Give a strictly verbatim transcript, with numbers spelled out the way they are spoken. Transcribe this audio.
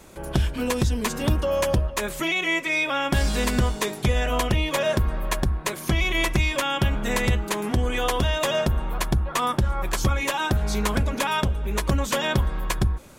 Me lo dice mi instinto. Definitivamente no te quiero ni ver. Definitivamente esto murió, bebé. Uh, de casualidad, si nos encontramos y nos conocemos.